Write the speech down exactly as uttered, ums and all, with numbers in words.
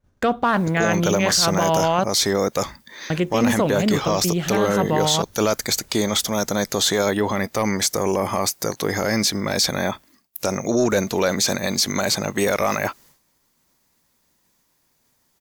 ก็ปั่นงานนี้ไงคะบอสasioita vanhempiakin haastatteluja, jos olette lätkästä kiinnostuneita, niin tosiaan Juhani Tammista ollaan haastateltu ihan ensimmäisenä ja tämän uuden tulemisen ensimmäisenä vieraana. Ja